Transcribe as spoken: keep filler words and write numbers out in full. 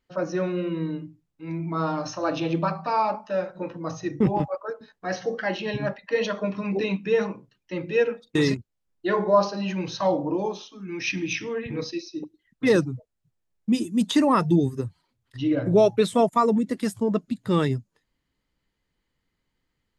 fazer um, uma saladinha de batata, compra uma cebola, uma coisa mais focadinha ali na picanha, já compra um tempero, tempero. Sei. Eu gosto ali de um sal grosso, de um chimichurri, não sei se... Pedro, me, me tira uma dúvida. Diga. Igual o pessoal fala muito a questão da picanha.